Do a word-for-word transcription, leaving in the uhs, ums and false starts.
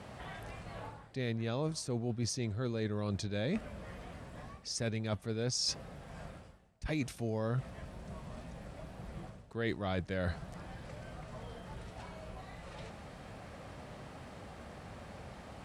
Danielle, so we'll be seeing her later on today, setting up for this tight four. Great ride there.